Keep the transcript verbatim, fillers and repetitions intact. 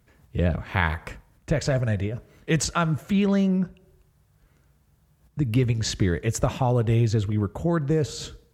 Yeah, hack. Tex, I have an idea. It's I'm feeling the giving spirit. It's the holidays as we record this.